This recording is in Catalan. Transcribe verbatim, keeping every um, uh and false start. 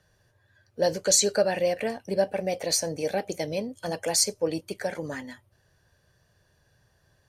L'educació que va rebre li va permetre ascendir ràpidament a la classe política romana.